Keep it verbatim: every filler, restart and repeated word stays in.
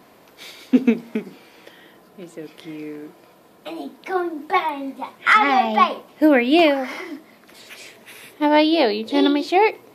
You're so cute. And he's going by the other way. Who are you? How about you? You turn on my shirt?